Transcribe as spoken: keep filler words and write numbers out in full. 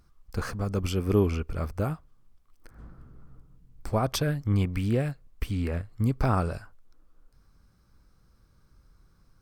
To chyba dobrze wróży, prawda? Płaczę, nie biję, piję, nie palę.